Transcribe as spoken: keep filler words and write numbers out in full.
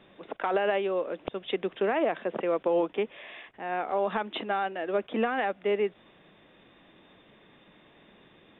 سکالرایو څوک چې ډاکټرای اخیستې وه په هغو کې او همچنان وکیلان ډېرې